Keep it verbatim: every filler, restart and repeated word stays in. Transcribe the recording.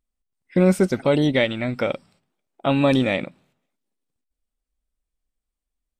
フランスってパリ以外になんか、あんまりないの？